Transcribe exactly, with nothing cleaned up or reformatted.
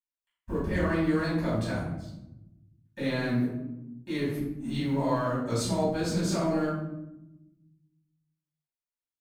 preparing your income tax. And if you are a small business owner,